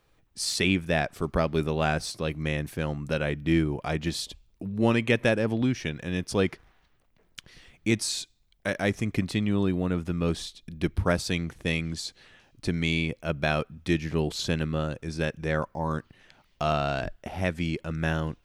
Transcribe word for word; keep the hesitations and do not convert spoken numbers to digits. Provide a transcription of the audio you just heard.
save that for probably the last like Man film that I do. I just want to get that evolution, and it's like it's I, I think continually one of the most depressing things to me about digital cinema is that there aren't a heavy amount